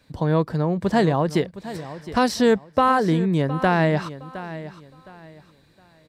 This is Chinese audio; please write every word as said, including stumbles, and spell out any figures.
朋友可能不太了解，它是八零年代。